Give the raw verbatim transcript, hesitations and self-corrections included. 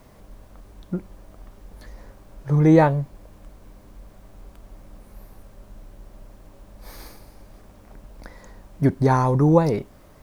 รู้หรือยังหยุดยาวด้วย